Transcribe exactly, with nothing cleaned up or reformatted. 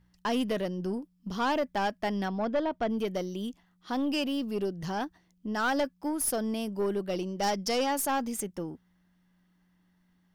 ಐದರಂದು ಭಾರತ ತನ್ನ ಮೊದಲ ಪಂದ್ಯದಲ್ಲಿ ಹಂಗೆರಿ ವಿರುದ್ಧ ನಾಲ್ಕು ಸೊನ್ನೆ ಗೋಲುಗಳಿಂದ ಜಯ ಸಾಧಿಸಿತು.